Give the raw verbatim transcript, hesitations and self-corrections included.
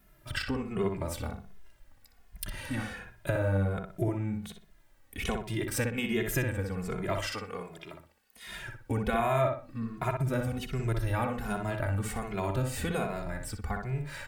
acht Stunden irgendwas lang. Ja. Äh, und ich glaube, die Extended, nee, die Extended-Version ist irgendwie acht Stunden irgendwas lang. Und da hatten sie einfach nicht genug Material und haben halt angefangen, lauter Filler da reinzupacken,